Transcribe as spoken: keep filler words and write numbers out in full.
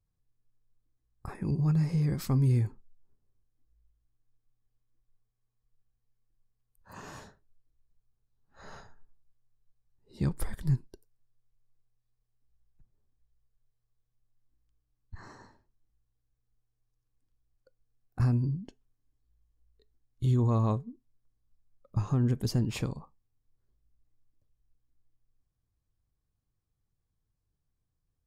I want to hear it from you. You're pregnant. And you are a hundred percent sure?